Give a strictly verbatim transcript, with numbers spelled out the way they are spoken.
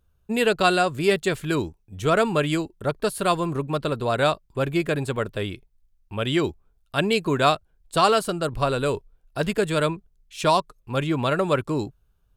అన్ని రకాల విఎచ్ఎఫ్లు జ్వరం మరియు రక్తస్రావం రుగ్మతల ద్వారా వర్గీకరించబడతాయి మరియు అన్నీ కూడా చాలా సందర్భాలలో అధిక జ్వరం, షాక్ మరియు మరణం వరకు.